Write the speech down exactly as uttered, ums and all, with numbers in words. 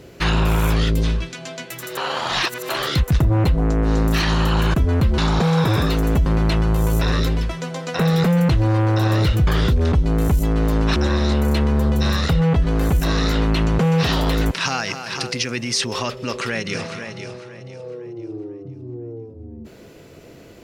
Tutti i giovedì su Hot Block Radio.